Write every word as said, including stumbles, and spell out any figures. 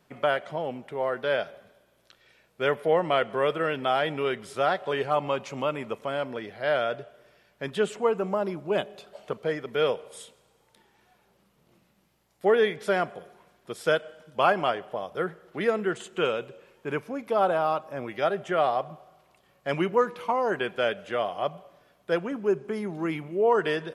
back home to our dad. Therefore, my brother and I knew exactly how much money the family had and just where the money went to pay the bills. For example, the set by my father, we understood that if we got out and we got a job and we worked hard at that job, that we would be rewarded